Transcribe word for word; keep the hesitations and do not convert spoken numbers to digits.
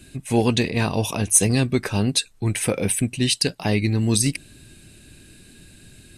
wurde er auch als Sänger bekannt und veröffentlichte eigene Musik.